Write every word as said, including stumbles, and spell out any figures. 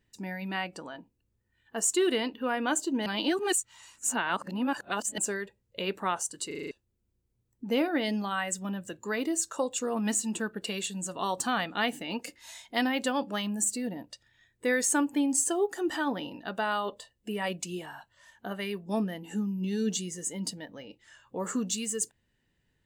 Mary Magdalene. A student who I must admit I illness answered, a prostitute. Therein lies one of the greatest cultural misinterpretations of all time, I think, and I don't blame the student. There is something so compelling about the idea of a woman who knew Jesus intimately, or who Jesus